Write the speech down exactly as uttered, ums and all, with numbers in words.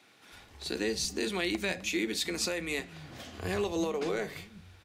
So there's there's my evap tube. It's going to save me a, a hell of a lot of work.